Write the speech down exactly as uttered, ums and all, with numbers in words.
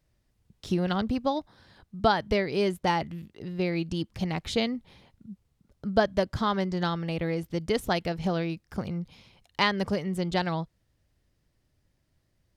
QAnon people, but there is that very deep connection. But the common denominator is the dislike of Hillary Clinton and the Clintons in general.